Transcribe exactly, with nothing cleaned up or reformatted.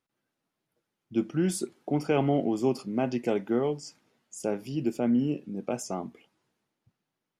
De plus, contrairement aux autres Magical Girls, sa vie de famille n'est pas simple.